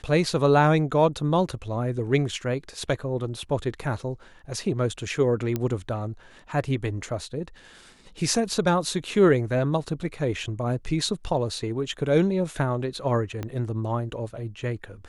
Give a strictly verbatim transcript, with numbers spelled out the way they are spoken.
place of allowing God to multiply the ring-straked, speckled and spotted cattle, as he most assuredly would have done had he been trusted, he sets about securing their multiplication by a piece of policy which could only have found its origin in the mind of a Jacob.